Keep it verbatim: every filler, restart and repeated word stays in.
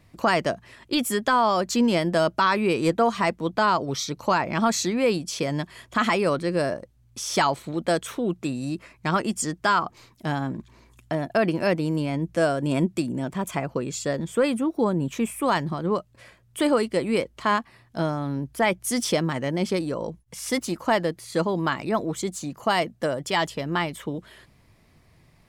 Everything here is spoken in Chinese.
块的，一直到今年的八月也都还不到五十块，然后十月以前呢，它还有这个小幅的触底，然后一直到嗯呃二零二零年的年底呢，它才回升。所以如果你去算哈，如果最后一个月它嗯在之前买的那些油十几块的时候买，用五十几块的价钱卖出。